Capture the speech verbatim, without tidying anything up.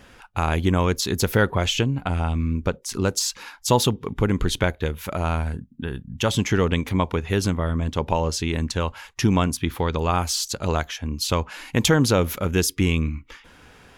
Uh, you know, it's it's a fair question, um, but let's let's also put in perspective. Uh, Justin Trudeau didn't come up with his environmental policy until two months before the last election. So, in terms of of this being